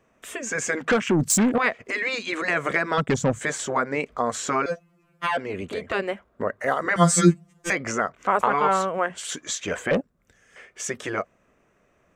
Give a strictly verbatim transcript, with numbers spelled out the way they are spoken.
C'est, c'est une coche au-dessus. Ouais. Et lui, il voulait vraiment que son fils soit né en sol américain. Il tenait. Ouais. Et même en sol texan. Alors, encore, ouais. ce, ce qu'il a fait, c'est qu'il a